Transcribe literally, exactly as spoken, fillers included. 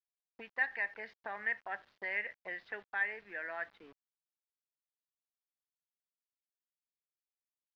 Sospita que aquest home pot ser el seu pare biològic.